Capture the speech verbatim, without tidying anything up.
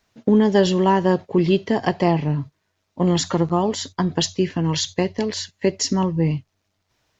Una desolada collita a terra, on els caragols empastifen els pètals fets malbé.